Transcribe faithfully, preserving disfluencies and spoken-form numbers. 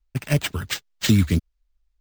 like experts so you can